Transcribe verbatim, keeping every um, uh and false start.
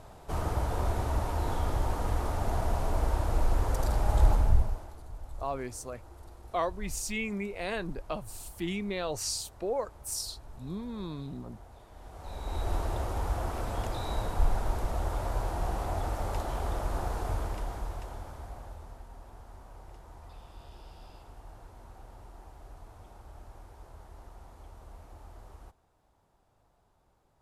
Obviously. Are we seeing the end of female sports? Mmm.